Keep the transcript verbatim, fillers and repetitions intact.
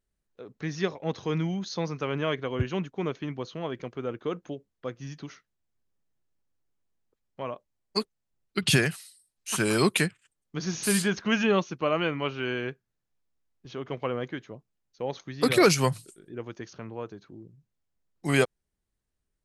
euh, plaisir entre nous sans intervenir avec la religion. Du coup, on a fait une boisson avec un peu d'alcool pour pas qu'ils y touchent. Voilà. O- Ok, c'est ok. Mais c'est c'est l'idée de Squeezie, hein, c'est pas la mienne. Moi, j'ai j'ai aucun problème avec eux, tu vois. C'est vraiment Squeezie, Ok, là, ouais, je vois. il a voté extrême droite et tout. Oui,